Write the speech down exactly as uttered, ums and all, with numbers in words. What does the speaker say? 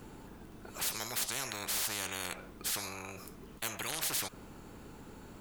Alltså man måste ändå se det som en bra säsong.